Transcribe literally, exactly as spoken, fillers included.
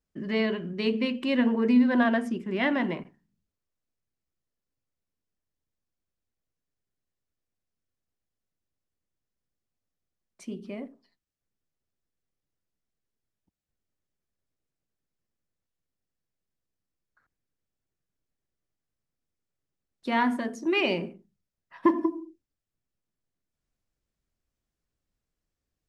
देख देख के रंगोली भी बनाना सीख लिया है मैंने। ठीक है। क्या सच में?